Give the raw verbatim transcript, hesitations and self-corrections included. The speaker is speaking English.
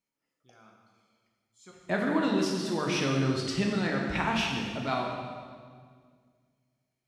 Everyone who listens to our show knows Tim and I are passionate about